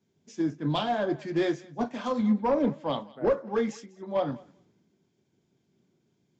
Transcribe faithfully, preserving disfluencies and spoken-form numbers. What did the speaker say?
Is, and my attitude is, what the hell are you running from? Right. What race are you running from?